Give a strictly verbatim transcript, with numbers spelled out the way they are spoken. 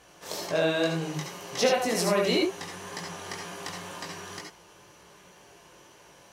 Um, gelatin is ready.